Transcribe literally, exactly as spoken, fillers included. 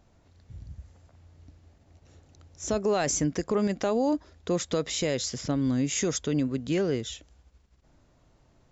Согласен. Ты кроме того, то, что общаешься со мной, еще что-нибудь делаешь?